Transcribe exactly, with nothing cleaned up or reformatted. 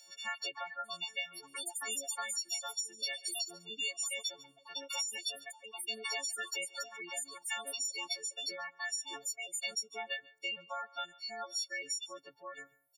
They embark on a perilous race toward the border.